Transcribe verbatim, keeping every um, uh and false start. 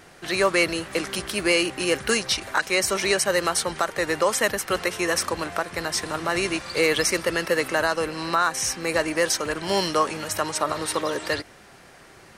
El río Beni, el Kiki-Bey y el Tuichi. Aquí estos ríos además son parte de dos áreas protegidas como el Parque Nacional Madidi, eh, recientemente declarado el más megadiverso del mundo, y no estamos hablando solo de territorio.